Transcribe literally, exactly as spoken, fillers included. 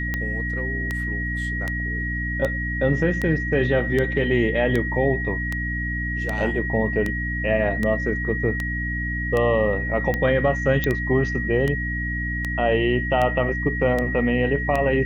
contra o fluxo da coisa. Eu, eu não sei se você já viu aquele Hélio Couto. Já. Hélio Couto, ele, é, nossa, eu escuto, tô, acompanho bastante os cursos dele. Aí tá, tava escutando também, ele fala isso